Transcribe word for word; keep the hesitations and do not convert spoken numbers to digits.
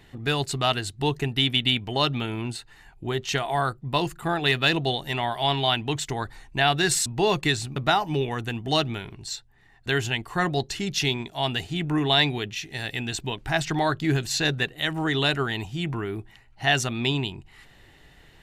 built about his book and D V D Blood Moons, which are both currently available in our online bookstore. Now, this book is about more than blood moons. There's an incredible teaching on the Hebrew language uh, in this book. Pastor Mark, you have said that every letter in Hebrew has a meaning.